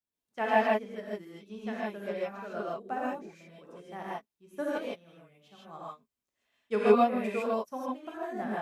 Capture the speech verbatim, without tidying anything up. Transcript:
加沙杀进分子已经向以色列发射了五百五十枚火箭弹，以色列没有人伤亡。有关人士说，从黎巴嫩南